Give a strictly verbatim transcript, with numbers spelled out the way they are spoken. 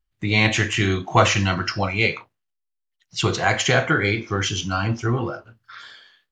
the answer to question number twenty-eight. So it's Acts chapter eight, verses nine through eleven.